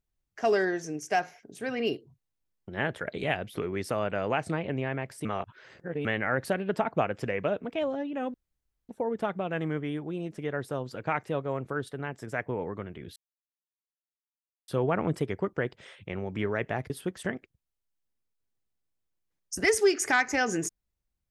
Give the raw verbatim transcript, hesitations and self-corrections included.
colors and stuff. It's really neat. That's right. Yeah, absolutely. We saw it uh, last night in the IMAX cinema and are excited to talk about it today. But Michaela, you know, before we talk about any movie, we need to get ourselves a cocktail going first, and that's exactly what we're going to do. So why don't we take a quick break, and we'll be right back with this week's drink. So this week's cocktails